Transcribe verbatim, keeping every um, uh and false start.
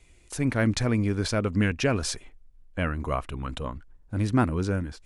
think I'm telling you this out of mere jealousy," Aaron Grafton went on, and his manner was earnest.